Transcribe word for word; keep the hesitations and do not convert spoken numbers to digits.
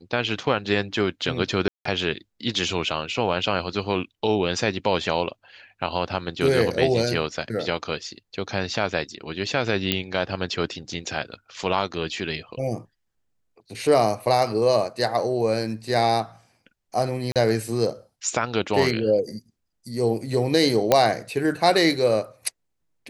但是突然之间就整个球队开始一直受伤，受完伤以后，最后欧文赛季报销了，然后他们就最后没进季后赛，比较可惜。就看下赛季，我觉得下赛季应该他们球挺精彩的。弗拉格去了以后，嗯，是啊，弗拉格加欧文加安东尼戴维斯三个状元，这个有有内有外，其实他这个。